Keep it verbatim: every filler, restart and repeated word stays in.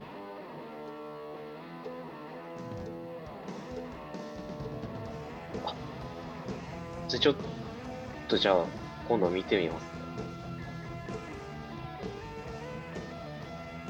じゃあちょっとじゃあ今度見てみます。